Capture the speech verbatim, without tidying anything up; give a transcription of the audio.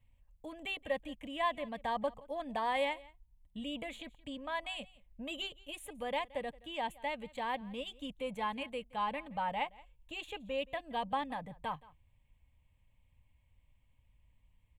उं'दी प्रतिक्रिया दे मताबक होंदा ऐ, लीडरशिप टीमा ने मिगी इस ब'रै तरक्की आस्तै विचार नेईं कीते जाने दे कारण बारै किश बेढंगा ब्हान्ना दित्ता।